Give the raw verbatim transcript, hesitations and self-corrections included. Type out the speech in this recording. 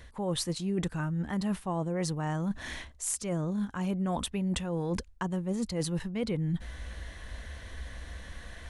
of course that you'd come, and her father as well. Still, I had not been told other visitors were forbidden.